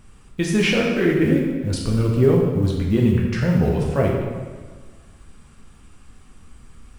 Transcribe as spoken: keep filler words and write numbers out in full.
"Is the shark very big?" asked Pinocchio, who was beginning to tremble with fright.